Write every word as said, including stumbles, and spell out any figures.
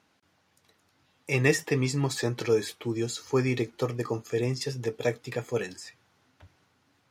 En este mismo centro de estudios fue director de conferencias de práctica forense.